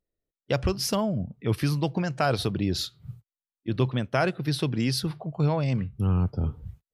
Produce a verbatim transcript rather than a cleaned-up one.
E a produção. Eu fiz um documentário sobre isso. E o documentário que eu fiz sobre isso concorreu ao Emmy. Ah, tá.